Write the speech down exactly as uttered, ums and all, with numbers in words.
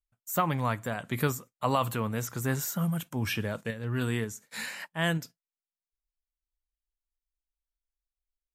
something like that, because I love doing this because there's so much bullshit out there. There really is. And